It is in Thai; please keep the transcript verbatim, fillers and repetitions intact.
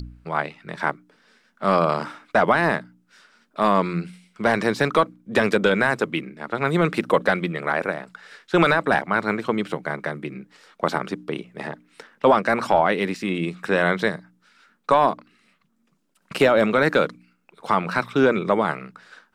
ไว้นะครับเอ่อแต่ว่าเอ่อแบรนด์ Tencent ก็ยังจะเดินหน้าจะบินนะครับทั้งที่มันผิดกฎการบินอย่างร้ายแรงซึ่งมันน่าแปลกมากทั้งที่เขามีประสบการณ์การบินกว่าสามสิบปีนะฮะระหว่างการขอ เอ ที ซี Clearance เนี่ยก็ เค แอล เอ็ม ก็ได้เกิดความคลาดเคลื่อนระหว่าง